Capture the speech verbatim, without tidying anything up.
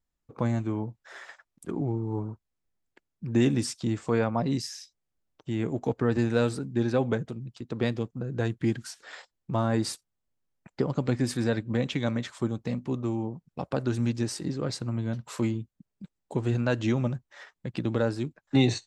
campanha do, do deles, que foi a mais, que o copyright deles, deles é o Beto, né, que também é do, da, da Hypixel, mas tem uma campanha que eles fizeram bem antigamente, que foi no tempo do, lá para dois mil e dezesseis, eu acho, se eu não me engano, que foi governo da Dilma, né, aqui do Brasil. Isso.